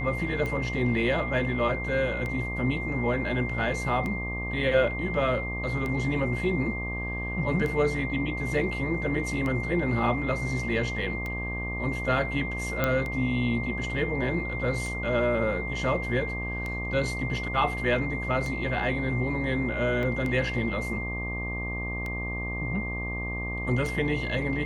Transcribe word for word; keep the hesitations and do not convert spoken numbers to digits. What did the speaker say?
aber viele davon stehen leer, weil die Leute, die vermieten wollen, einen Preis haben, der über, also wo sie niemanden finden. Mhm. Und bevor sie die Miete senken, damit sie jemanden drinnen haben, lassen sie es leer stehen. Und da gibt es äh, die, die Bestrebungen, dass äh, geschaut wird, dass die bestraft werden, die quasi ihre eigenen Wohnungen äh, dann leer stehen lassen. Mhm. Und das finde ich eigentlich